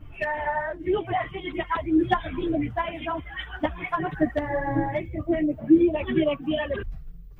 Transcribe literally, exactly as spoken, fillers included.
البلوغ اللي قاعدين متاخدين من النتائج، الحقيقه نقطه كبيره كبيره كبيره.